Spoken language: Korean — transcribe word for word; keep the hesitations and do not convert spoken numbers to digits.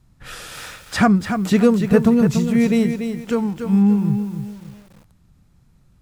참, 참 지금, 참, 지금 대통령, 대통령 지지율이, 지지율이 좀, 좀 음,